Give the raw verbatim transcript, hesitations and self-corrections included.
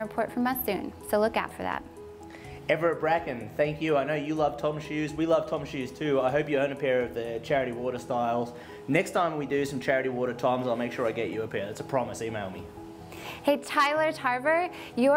Report from us soon, so look out for that. Everett Bracken, thank you. I know you love Tom shoes. We love Tom shoes too. I hope you own a pair of the Charity Water styles. Next time we do some Charity Water Toms, I'll make sure I get you a pair. That's a promise. Email me. Hey, Tyler Tarver, you're